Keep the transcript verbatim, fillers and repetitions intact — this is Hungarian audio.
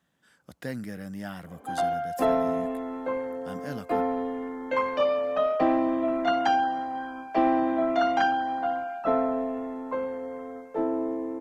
A tengeren járva közeledett feléjük, ám elakadt.